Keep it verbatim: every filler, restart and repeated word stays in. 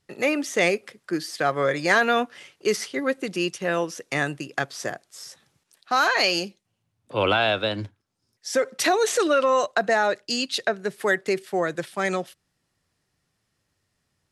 namesake, Gustavo Arellano, is here with the details and the upsets. Hi. Hola, Evan. So tell us a little about each of the Fuerte Four, the final